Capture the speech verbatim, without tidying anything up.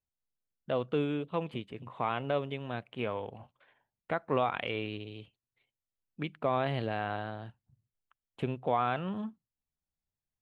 Đầu tư không chỉ chứng khoán đâu, nhưng mà kiểu các loại Bitcoin hay là chứng khoán